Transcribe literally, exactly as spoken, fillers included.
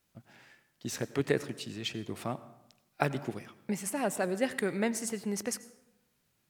qui serait peut-être utilisée chez les dauphins, à découvrir. Mais c'est ça, ça veut dire que même si c'est une espèce